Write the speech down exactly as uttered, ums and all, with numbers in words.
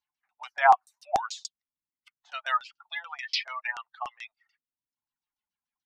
without force. So there is clearly a showdown coming